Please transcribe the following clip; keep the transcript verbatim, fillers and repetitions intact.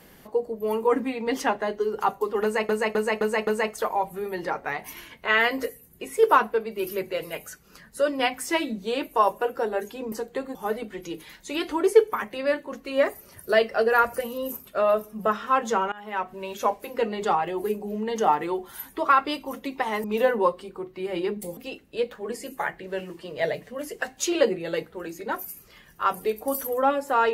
आपको coupon code भी मिल जाता है, तो आपको थोड़ा सा एक्स्ट्रा ऑफ भी मिल जाता है। एंड इसी बात पे भी देख लेते हैं नेक्स्ट। सो so, नेक्स्ट है ये पर्पल कलर की, मिल सकते हो कि बहुत ही प्रिटी। सो so, ये थोड़ी सी पार्टी वेयर कुर्ती है। लाइक like, अगर आप कहीं आ, बाहर जाना है, आपने शॉपिंग करने जा रहे हो, कहीं घूमने जा रहे हो, तो आप ये कुर्ती पहन, मिरर वर्क की कुर्ती है ये, बहुत ही ये थोड़ी सी पार्टी वेयर लुकिंग है, लाइक like, थोड़ी सी अच्छी लग रही है, लाइक like, थोड़ी सी ना आप देखो थोड़ा सा